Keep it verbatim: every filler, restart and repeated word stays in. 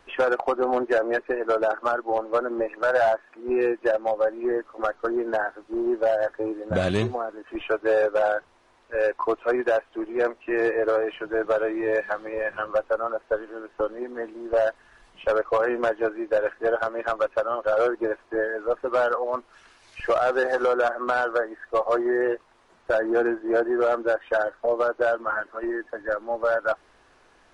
کشور خودمون جمعیت هلال احمر به عنوان محور اصلی جمع‌آوری کمک‌های نقدی و غیر نقدی بله. معرفی شده و کدهای دستوری هم که ارائه شده برای همه هموطنان از طریق رسانه ملی و شبکه‌های مجازی در اختیار همه هموطنان قرار گرفته. اضافه بر اون شعب هلال احمر و ایستگاه‌های سیار زیادی رو هم در شهرها و در محل‌های تجمع و